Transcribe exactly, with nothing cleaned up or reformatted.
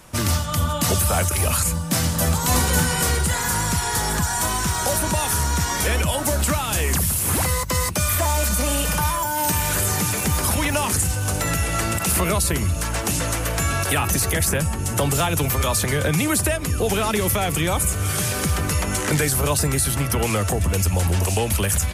Nu op vijf drie acht. Offenbach en Overdrive. vijf drie acht. Goeienacht. Verrassing. Ja, het is kerst, hè? Dan draait het om verrassingen. Een nieuwe stem op Radio vijf drie acht. En deze verrassing is dus niet door een corpulente man onder een boom gelegd.